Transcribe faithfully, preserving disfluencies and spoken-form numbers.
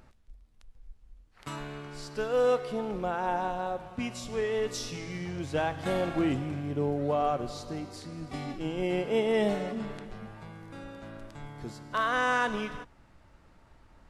Stuck in my beach sweat shoes, I can't wait a while to stay to the end, 'cause I need